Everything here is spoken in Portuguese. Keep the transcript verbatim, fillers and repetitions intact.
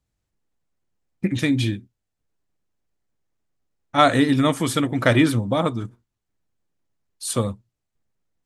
Entendi. Ah, ele não funciona com carisma, o bardo? Só.